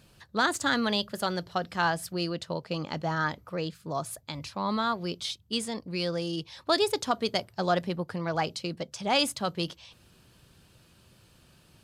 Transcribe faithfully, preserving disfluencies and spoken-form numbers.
Last time Monique was on the podcast, we were talking about grief, loss and trauma, which isn't really – well, it is a topic that a lot of people can relate to, but today's topic